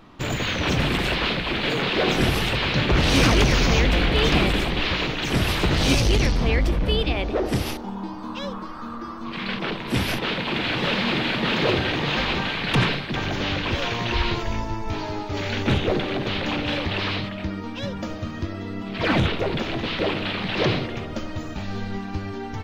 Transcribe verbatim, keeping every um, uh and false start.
Computer player defeated.